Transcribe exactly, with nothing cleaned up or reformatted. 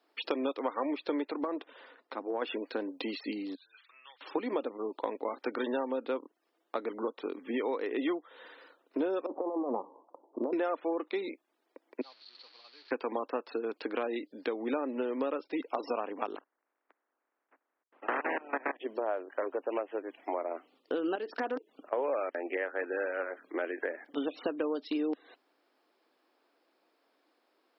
ፒተር ነጥብ አምስት ሜትር ባንድ ከዋሽንግተን ዲሲ ፉሊ መደብ ቋንቋ ትግርኛ መደብ አገልግሎት ቪኦኤ እዩ ነቀጠለና መንያ ፈወርቂ ከተማታት ትግራይ ደውላን መረጽቲ አዘራሪባላ ይባል ካብ ከተማ ሰቲት ሑመራ መሪጽ ካዶ አዎ እንጌ ኸደ መሪጽ ብዙሕ ሰብ ደወጽዩ